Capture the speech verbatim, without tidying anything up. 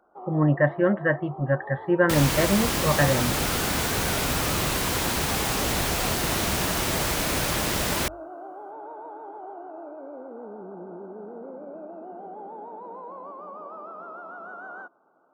Comunicacions de tipus excessivament tècnic o acadèmic.